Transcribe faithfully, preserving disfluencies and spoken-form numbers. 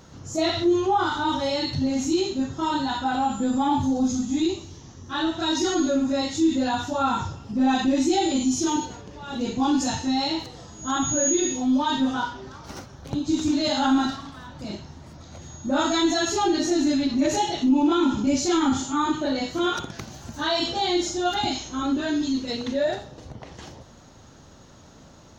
C'est pour moi un réel plaisir de prendre la parole devant vous aujourd'hui à l'occasion de l'ouverture de la foire, de la deuxième édition de la foire des bonnes affaires, en prélude au mois de Ramadan, intitulé Ramadan Market. L'organisation de, ces, de cet moment d'échange entre les femmes a été instaurée en deux mille vingt-deux